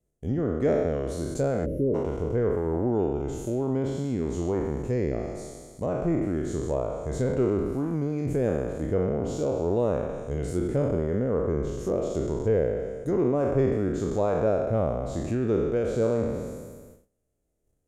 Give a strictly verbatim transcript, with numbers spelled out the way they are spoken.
And your gut knows it's time to prepare for a world that is four missed meals away from chaos. My Patriot Supply has helped over three million families become more self-reliant and is the company Americans trust to prepare. Go to my patriot supply dot com, secure the best-selling